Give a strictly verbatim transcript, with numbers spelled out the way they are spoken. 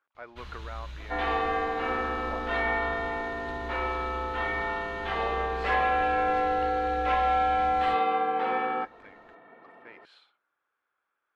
I look around me and I think a face.